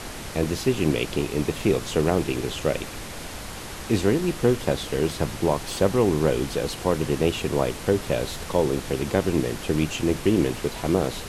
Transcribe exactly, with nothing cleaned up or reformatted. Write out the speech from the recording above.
and decision-making in the field surrounding the strike. Israeli protesters have blocked several roads as part of a nationwide protest calling for the government to reach an agreement with Hamas